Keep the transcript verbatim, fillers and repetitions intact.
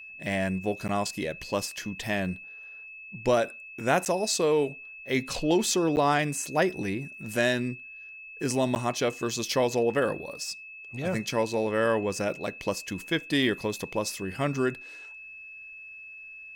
and Volkanovski at plus two ten. But that's also a closer line slightly than Islam Makhachev versus Charles Oliveira was. Yeah. I think Charles Oliveira was at like plus two fifty or close to plus three hundred.